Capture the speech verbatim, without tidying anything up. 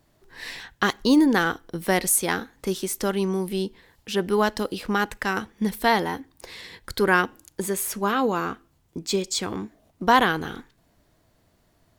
A inna wersja tej historii mówi, że była to ich matka Nefele, która zesłała dzieciom barana.